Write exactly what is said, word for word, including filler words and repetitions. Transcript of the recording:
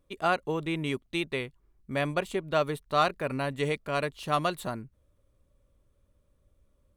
P R O ਦੀ ਨਿਯੁਕਤੀ ਤੇ membership ਦਾ ਵਿਸਤਾਰ ਕਰਨਾ ਜਿਹੇ ਕਾਰਜ ਸ਼ਾਮਲ ਸਨ।